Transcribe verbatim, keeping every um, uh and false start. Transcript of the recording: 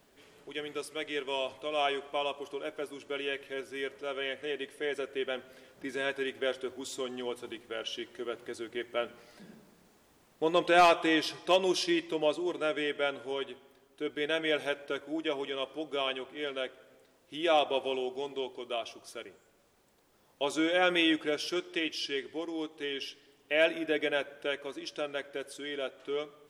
Ugye, mint azt megírva találjuk Pál apostol Efezusbeliekhez írt levelének negyedik fejezetében, tizenhetedik verstől huszonnyolcadik versig következőképpen. Mondom tehát, és tanúsítom az Úr nevében, hogy többé nem élhettek úgy, ahogyan a pogányok élnek, hiába való gondolkodásuk szerint. Az ő elméjükre sötétség borult, és elidegenedtek az Istennek tetsző élettől,